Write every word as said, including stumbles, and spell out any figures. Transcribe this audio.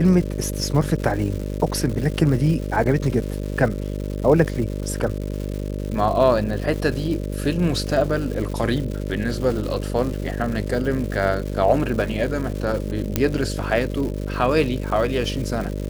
كلمة استثمار في التعليم، أقسم بالله الكلمة دي عجبتني جدا. كمل، هقول لك ليه بس كمل. ما اه ان الحتة دي في المستقبل القريب بالنسبة للأطفال، احنا بنتكلم ك... كعمر بني آدم انت بي- بيدرس في حياته حوالي حوالي عشرين سنة.